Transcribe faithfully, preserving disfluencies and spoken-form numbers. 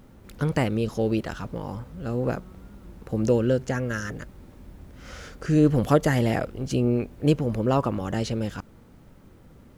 ตั้งแต่มีโควิดอะครับหมอแล้วแบบผมโดนเลิกจ้างงานอะคือผมเข้าใจแล้วจริงๆนี่ผมผมเล่ากับหมอได้ใช่ไหมครับ